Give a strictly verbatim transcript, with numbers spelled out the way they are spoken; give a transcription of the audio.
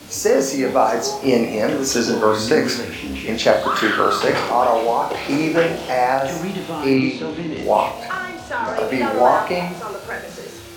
says he abides in him. This is in verse six, in chapter two, verse six. On a walk, even as he walked. Be walking